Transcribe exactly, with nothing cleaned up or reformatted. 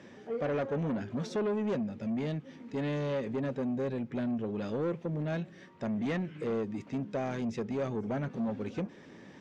para la comuna. No es solo vivienda, también tiene, viene a atender el plan regulador comunal, también eh, distintas iniciativas urbanas como por ejemplo